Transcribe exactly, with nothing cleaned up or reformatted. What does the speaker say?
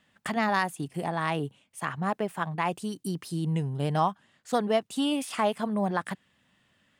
คณาราศีคืออะไรสามารถไปฟังได้ที่ อี พี หนึ่งเลยเนาะส่วนเว็บที่ใช้คำนวณลัค